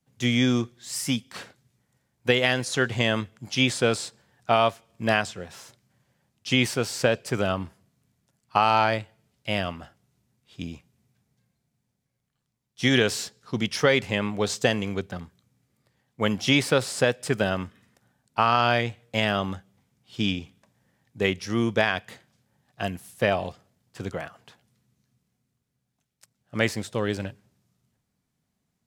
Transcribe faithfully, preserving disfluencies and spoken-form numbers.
do you seek?" They answered him, "Jesus of Nazareth." Jesus said to them, "I am he." Judas, who betrayed him, was standing with them. When Jesus said to them, "I am he," they drew back and fell to the ground. Amazing story, isn't it?